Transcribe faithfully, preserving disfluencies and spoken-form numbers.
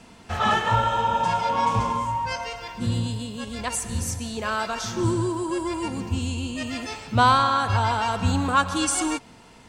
I nasi sfina vasciuti, ma la bimba chi su